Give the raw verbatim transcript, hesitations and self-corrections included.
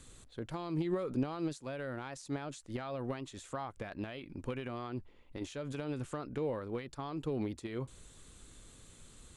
So Tom, he wrote the anonymous letter, and I smouched the yaller wench's frock that night and put it on and shoved it under the front door the way Tom told me to.